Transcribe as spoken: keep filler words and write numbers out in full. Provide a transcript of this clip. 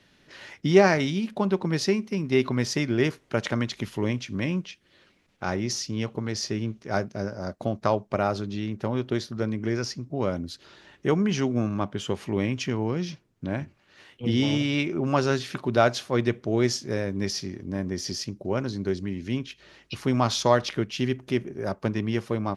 E aí, quando eu comecei a entender e comecei a ler praticamente que fluentemente, aí sim eu comecei a, a- a contar o prazo de. Então, eu estou estudando inglês há cinco anos. Eu me julgo uma pessoa fluente hoje, né? Uhum. E uma das dificuldades foi depois, eh, nesse, né, nesses cinco anos, em dois mil e vinte, e foi uma sorte que eu tive, porque a pandemia foi uma